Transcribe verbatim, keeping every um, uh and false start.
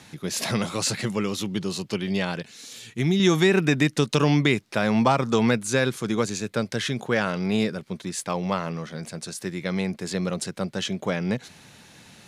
E questa è una cosa che volevo subito sottolineare. Emilio Verde, detto Trombetta, è un bardo mezzelfo di quasi settantacinque anni, dal punto di vista umano, cioè nel senso esteticamente sembra un settantacinquenne.